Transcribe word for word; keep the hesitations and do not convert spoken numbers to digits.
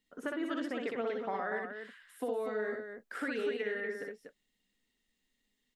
some people just make it really hard for creators